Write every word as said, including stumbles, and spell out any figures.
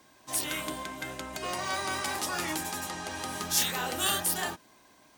She got looks that